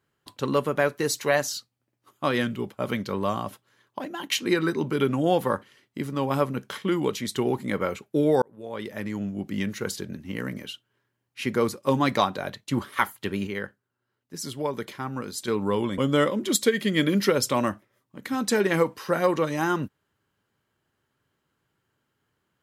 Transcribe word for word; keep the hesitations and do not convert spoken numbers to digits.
to love about this dress? I end up having to laugh. I'm actually a little bit in awe of her, even though I haven't a clue what she's talking about or why anyone would be interested in hearing it. She goes, "Oh my God, Dad, do you have to be here?" This is while the camera is still rolling. I'm there, I'm just taking an interest on her. I can't tell you how proud I am.